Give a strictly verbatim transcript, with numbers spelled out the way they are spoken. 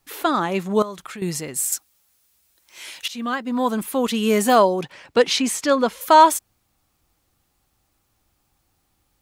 five world cruises. She might be more than forty years old, but she's still the fastest